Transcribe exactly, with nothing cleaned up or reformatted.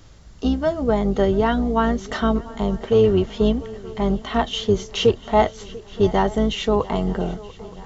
Even when the young ones come and play with him and touch his cheek pads he doesn't show anger.